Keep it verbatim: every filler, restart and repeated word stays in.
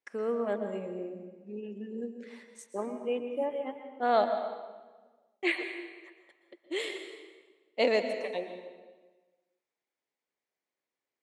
Kullanayım. A! Evet,